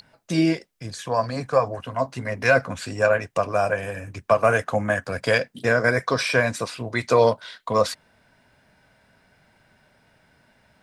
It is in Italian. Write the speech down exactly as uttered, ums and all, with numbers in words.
Infatti il suo amico ha avuto un'ottima idea a consigliare di parlare, di parlare con me perché deve avere coscienza subito cosa